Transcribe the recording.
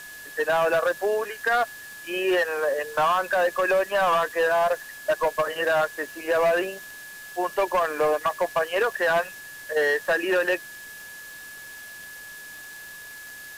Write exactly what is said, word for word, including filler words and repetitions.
el Senado de la República, y en, en la banca de Colonia va a quedar la compañera Cecilia Badín, junto con los demás compañeros que han eh, salido electos